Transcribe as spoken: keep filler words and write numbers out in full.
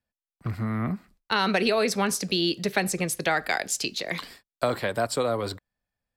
Mm-hmm. Um, but he always wants to be Defense Against the Dark Arts teacher. Okay, that's what I was